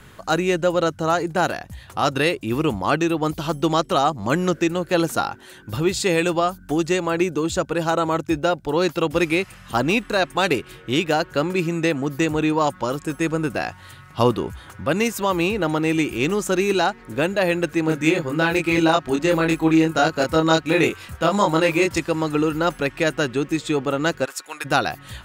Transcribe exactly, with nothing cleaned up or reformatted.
ಅರಿಯದವರ ತರ ಇದ್ದಾರೆ. ಆದರೆ ಇವರು ಮಾಡಿರುವಂತಹದ್ದು ಮಾತ್ರ ಮಣ್ಣು ತಿನ್ನೋ ಕೆಲಸ. ಭವಿಷ್ಯ ಹೇಳುವ, ಪೂಜೆ ಮಾಡಿ ದೋಷ ಪರಿಹಾರ ಮಾಡುತ್ತಿದ್ದ ಪುರೋಹಿತರೊಬ್ಬರಿಗೆ ಹನಿ ಟ್ರ್ಯಾಪ್ ಮಾಡಿ ಈಗ ಕಂಬಿ ಹಿಂದೆ ಮುದ್ದೆ ಮುರಿಯುವ ಪರಿಸ್ಥಿತಿ ಬಂದಿದೆ. ಹೌದು, ಬನ್ನಿ ಸ್ವಾಮಿ, ನಮ್ಮನೇಲಿ ಏನೂ ಸರಿ ಇಲ್ಲ, ಗಂಡ ಹೆಂಡತಿ ಮಧ್ಯೆ ಹೊಂದಾಣಿಕೆ ಇಲ್ಲ, ಪೂಜೆ ಮಾಡಿ ಕೊಡಿ ಅಂತ ಖತರ್ನಾಕ್ ಲೇಡಿ ತಮ್ಮ ಮನೆಗೆ ಚಿಕ್ಕಮಗಳೂರಿನ ಪ್ರಖ್ಯಾತ ಜ್ಯೋತಿಷಿಯೊಬ್ಬರನ್ನ ಕರೆಸಿಕೊಂಡಿದ್ದಾಳೆ.